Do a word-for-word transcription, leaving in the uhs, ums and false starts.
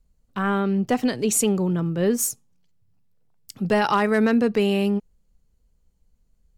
Um, definitely single numbers. But I remember being